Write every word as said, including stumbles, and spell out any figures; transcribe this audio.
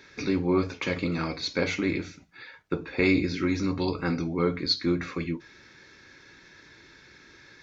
worth checking out, especially if the pay is reasonable and the work is good for you.